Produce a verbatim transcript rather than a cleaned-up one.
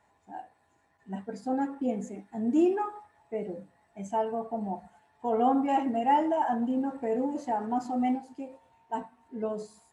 O sea, las personas piensen andino, Perú. Es algo como Colombia, Esmeralda, andino, Perú. O sea, más o menos que la, los